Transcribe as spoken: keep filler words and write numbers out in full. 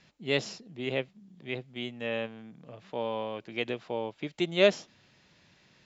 Yes, we have we have been um, uh, for together for fifteen years.